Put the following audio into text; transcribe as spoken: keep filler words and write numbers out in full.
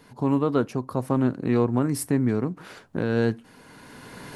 Bu konuda da çok kafanı yormanı istemiyorum.